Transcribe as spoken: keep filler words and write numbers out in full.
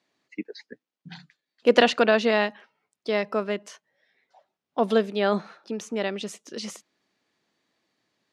testy. Je teda škoda, že tě COVID ovlivnil tím směrem, že si, že si